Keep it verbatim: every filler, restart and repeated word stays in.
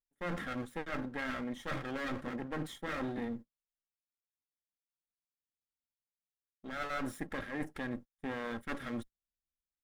فاتحة مسابقة من شهر. لا انت ما قدمتش فيها ولا ايه؟ لا لا، دي السكة الحديد كانت آه، فاتحة